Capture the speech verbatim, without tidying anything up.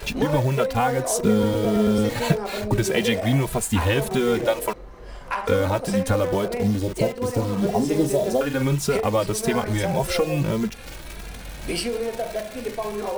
über hundert Targets. Äh, gut, das A J Green nur fast die Hälfte dann von äh, hatte, die Tyler Boyd umgesetzt hat. Das ist dann die andere Seite der Münze, aber das Thema hatten wir im Off schon äh, mit